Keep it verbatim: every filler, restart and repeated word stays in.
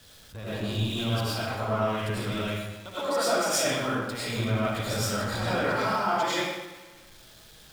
Then he emails back a while later to be like, of course that's the same, we're taking them up because they're a competitor. Ah,